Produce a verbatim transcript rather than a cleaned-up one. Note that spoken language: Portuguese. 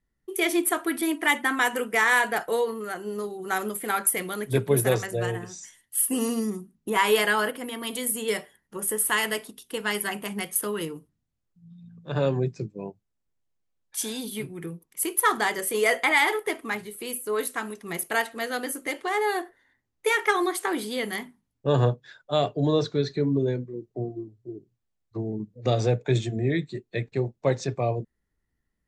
E a gente só podia entrar na madrugada ou na- no, na- no final de semana que o Depois curso era das mais barato. dez. Sim. E aí era a hora que a minha mãe dizia: Você saia daqui que quem vai usar a internet sou eu. Ah, muito bom. Te juro. Sinto saudade, assim. Era, era um tempo mais difícil, hoje tá muito mais prático, mas ao mesmo tempo era. Tem aquela nostalgia, né? Aham. Ah, uma das coisas que eu me lembro com, com- do- das épocas de Mirk é que eu participava